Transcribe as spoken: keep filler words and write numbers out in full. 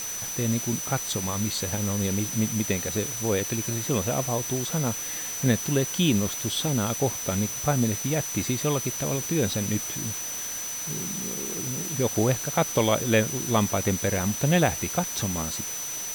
lähtee niin kuin katsomaan, missä hän on ja mi, mi, mitenkä se voi. Eli silloin se avautuu sana, hänet tulee kiinnostus sanaa kohtaan, niin paimenetkin jätti siis jollakin tavalla työnsä nyt. Joku ehkä katsoi lampaiden perään, mutta ne lähti katsomaan sitä.